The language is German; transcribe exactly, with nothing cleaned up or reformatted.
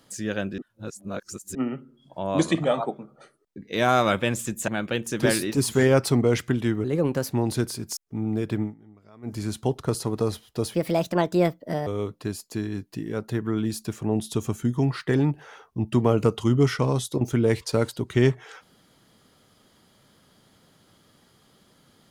die heißt Naxos. Mhm. Oh, müsste ich mir angucken. Ja, weil wenn es die Zeit, mein Prinzip das, das wäre ja zum Beispiel die Überlegung, dass wir uns jetzt, jetzt nicht im, im Rahmen dieses Podcasts, aber dass, dass wir vielleicht einmal dir äh, das, die, die Airtable-Liste von uns zur Verfügung stellen und du mal da drüber schaust und vielleicht sagst, okay,